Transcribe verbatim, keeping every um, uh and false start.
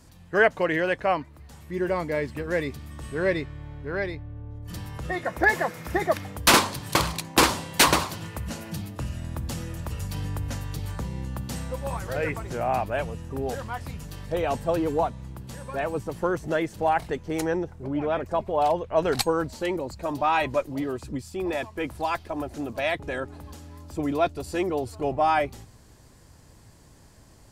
Hurry up, Cody. Here they come. Feed her down, guys. Get ready. They're ready. They're ready. Take them. Take them. Take them. Good boy. Right nice there, job. That was cool. Here, Maxie. Hey, I'll tell you what. Here, that was the first nice flock that came in. We let a couple of other bird singles come by, but we were we seen that big flock coming from the back there, so we let the singles go by.